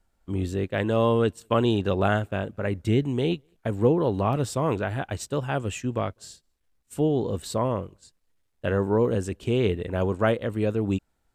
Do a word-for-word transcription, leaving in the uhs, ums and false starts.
music. I know it's funny to laugh at, but I did make I wrote a lot of songs. I ha- I still have a shoebox full of songs that I wrote as a kid, and I would write every other week.